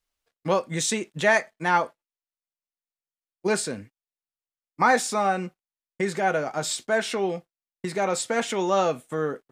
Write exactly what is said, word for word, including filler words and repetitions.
Well, you see, Jack, now, listen, my son, he's got a, a special, he's got a special love for,